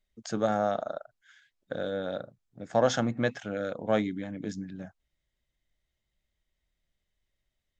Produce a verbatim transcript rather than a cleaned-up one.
وتسيبها آآ فراشة مِيّة متر قريب يعني بإذن الله.